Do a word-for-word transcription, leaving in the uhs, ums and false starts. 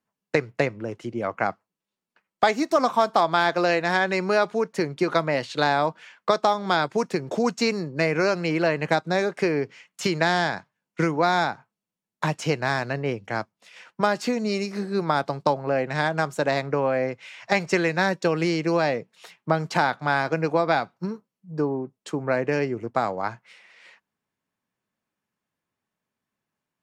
เต็มๆเลยทีเดียวครับไปที่ตัวละครต่อมากันเลยนะฮะในเมื่อพูดถึงกิลกาเมชแล้วก็ต้องมาพูดถึงคู่จิ้นในเรื่องนี้เลยนะครับนั่นก็คือทีน่าหรือว่าอาเธนานั่นเองครับมาชื่อนี้นี่ก็คือมาตรงๆเลยนะฮะนำแสดงโดยแองเจลิน่าโจลีด้วยบางฉากมาก็นึกว่าแบบดู Tomb Raider อยู่หรือเปล่าวะ